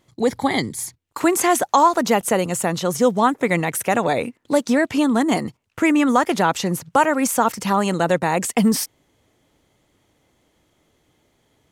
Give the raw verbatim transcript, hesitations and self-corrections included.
with Quince. Quince has all the jet-setting essentials you'll want for your next getaway, like European linen, premium luggage options, buttery soft Italian leather bags, and